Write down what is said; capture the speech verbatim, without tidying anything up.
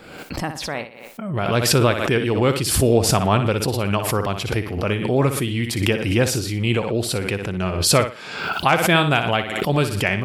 That's right. Right. Like, so like the, your work is for someone, but it's also not for a bunch of people. But in order for you to get the yeses, you need to also get the no's. So I found that like almost game,